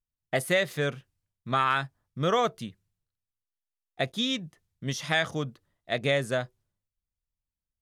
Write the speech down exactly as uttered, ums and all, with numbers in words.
أسافر مع مراتي. أكيد مش هاخد أجازة